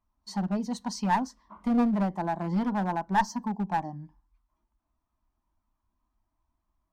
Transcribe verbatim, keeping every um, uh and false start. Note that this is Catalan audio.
Serveis especials tenen dret a la reserva de la plaça que ocuparen.